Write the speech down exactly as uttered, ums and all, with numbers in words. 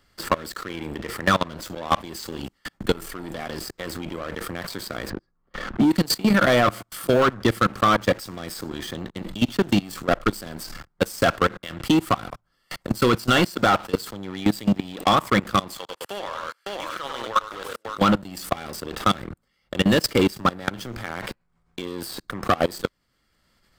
as far as creating the different elements. We'll obviously go through that as, as we do our different exercises. You can see here I have four different projects in my solution, and each of these represents a separate M P file. And so what's nice about this, when you were using the authoring console before, you can only work with one of these files at a time. And in this case, my management pack is comprised of